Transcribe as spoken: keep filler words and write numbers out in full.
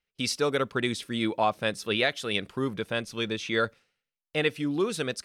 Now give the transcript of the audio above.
He's still going to produce for you offensively. He actually improved defensively this year. And if you lose him, it's